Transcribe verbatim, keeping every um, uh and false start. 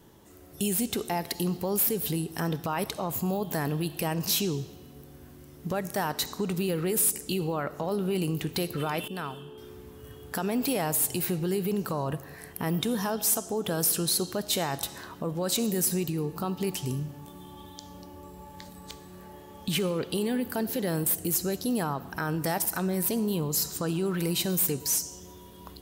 Easy to act impulsively and bite off more than we can chew. But that could be a risk you are all willing to take right now. Comment yes if you believe in God, and do help support us through Super Chat or watching this video completely. Your inner confidence is waking up, and that's amazing news for your relationships.